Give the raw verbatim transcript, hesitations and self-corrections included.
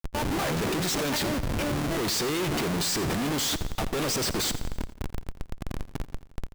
mais aqui distante, pois sei que nos servimos apenas das pessoas